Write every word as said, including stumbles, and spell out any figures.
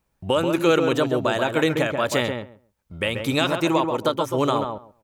बंद कर म्हज्या मोबायलाकडेन खेळपाचें. बँकिंगाखातीर वापरतां तो फोन हांव.